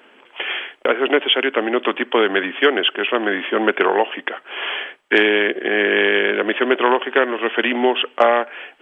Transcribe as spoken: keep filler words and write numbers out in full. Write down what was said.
Es necesario también otro tipo de mediciones, que es la medición meteorológica. Eh, eh, la medición meteorológica nos referimos a